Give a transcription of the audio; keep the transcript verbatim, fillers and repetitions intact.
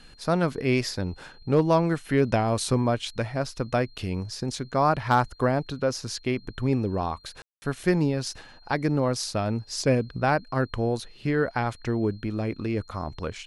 son of Asan, no longer fear thou so much the hest of thy king, since God hath granted us escape between the rocks. For Phinehas, Agenor's son, said that our toils hereafter would be lightly accomplished.